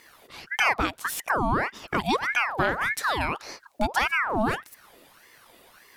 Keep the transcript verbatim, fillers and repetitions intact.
Go back to school, and even go back to the different ones.